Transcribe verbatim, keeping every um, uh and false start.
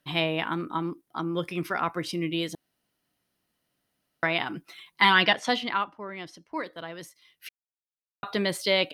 Hey, I'm I'm I'm looking for opportunities where I am. And I got such an outpouring of support that I was optimistic